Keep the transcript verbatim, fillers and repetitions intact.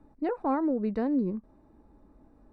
No harm will be done you.